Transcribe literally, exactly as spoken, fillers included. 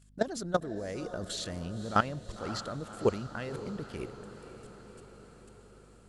That is another way of saying that I am placed on the footing I have indicated.